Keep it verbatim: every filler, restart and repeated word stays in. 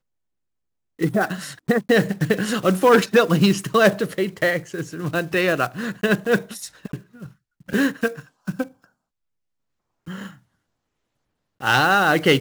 Yeah. Unfortunately, you still have to pay taxes in Montana. Ah, okay.